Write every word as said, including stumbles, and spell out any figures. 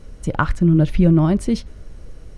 achtzehnhundertvierundneunzig